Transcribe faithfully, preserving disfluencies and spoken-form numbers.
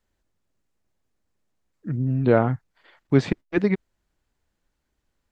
Mm, ya. Pues fíjate que